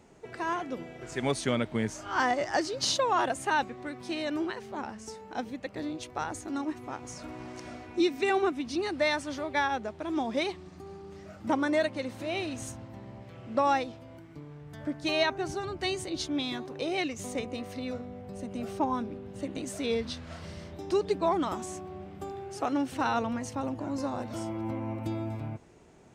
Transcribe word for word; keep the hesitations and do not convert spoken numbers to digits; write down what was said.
Você se emociona com isso? Ah, a gente chora, sabe? Porque não é fácil. A vida que a gente passa não é fácil. E ver uma vidinha dessa jogada para morrer, da maneira que ele fez, dói. Porque a pessoa não tem sentimento. Eles sentem frio, sentem fome, sentem sede. Tudo igual nós. Só não falam, mas falam com os olhos.